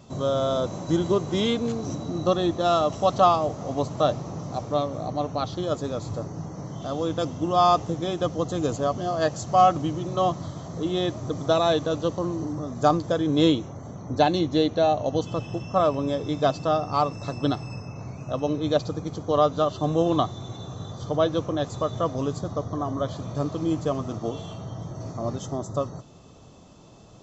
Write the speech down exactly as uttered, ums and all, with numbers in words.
দীর্ঘদিন ধরে এটা পচা অবস্থায়, আপনার আমার পাশেই আছে গাছটা, এবং এটা গুঁড়া থেকে এটা পচে গেছে। আমি এক্সপার্ট বিভিন্ন ইয়ে দ্বারা এটা যখন জানকারি নেই, জানি যে এটা অবস্থা খুব খারাপ এবং এই গাছটা আর থাকবে না এবং এই গাছটাতে কিছু করা যা সম্ভব না। সবাই যখন এক্সপার্টরা বলেছে তখন আমরা সিদ্ধান্ত নিয়েছি আমাদের বোর্ড, আমাদের সংস্থা